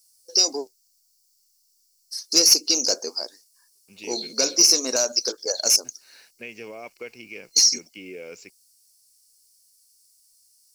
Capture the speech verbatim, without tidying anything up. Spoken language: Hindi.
हो तो ये सिक्किम का त्योहार है। वो गलती से मेरा निकल गया असम। नहीं, जवाब आपका ठीक है क्योंकि